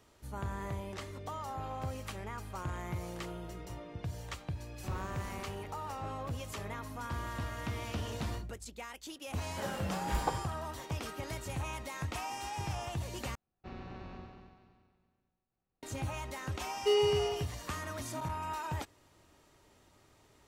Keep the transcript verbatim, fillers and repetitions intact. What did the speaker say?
Fine, oh, you turn out fine. Fine, oh, you turn out fine. But you gotta keep your head up, oh, and you can let your head down, hey. You gotta let your head down, hey. I know it's hard.